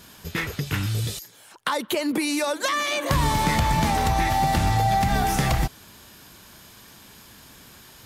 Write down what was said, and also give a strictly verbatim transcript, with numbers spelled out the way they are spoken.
I can be your lighthouse.